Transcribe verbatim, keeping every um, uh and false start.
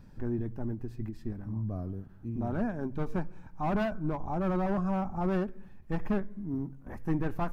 que directamente si quisiéramos. Vale. Y... ¿Vale? Entonces, ahora, no, ahora lo que vamos a, a ver es que mmm, esta interfaz